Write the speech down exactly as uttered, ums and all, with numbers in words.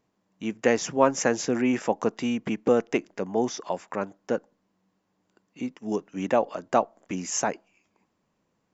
if there's one sensory faculty people take the most of granted it would without a doubt be sight